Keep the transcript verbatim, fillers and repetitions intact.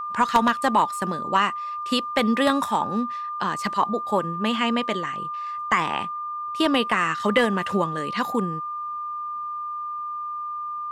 เพราะเขามักจะบอกเสมอว่าทิปเป็นเรื่องของเอ่อเฉพาะบุคคลไม่ให้ไม่เป็นไรแต่ที่อเมริกาเขาเดินมาทวงเลยถ้าคุณ